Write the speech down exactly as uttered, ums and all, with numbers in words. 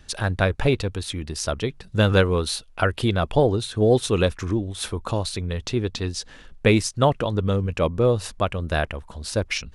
Antipater pursued this subject. Then there was Archinapolis, who also left rules for casting nativities based not on the moment of birth but on that of conception.